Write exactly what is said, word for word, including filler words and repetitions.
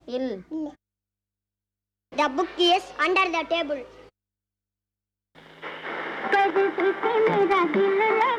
Ill. The book is under the table.